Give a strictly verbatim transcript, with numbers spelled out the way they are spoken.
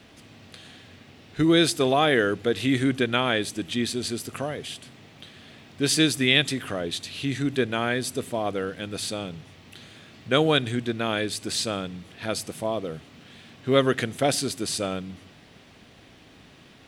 Who is the liar but he who denies that Jesus is the Christ? This is the Antichrist, he who denies the Father and the Son. No one who denies the Son has the Father. Whoever confesses the Son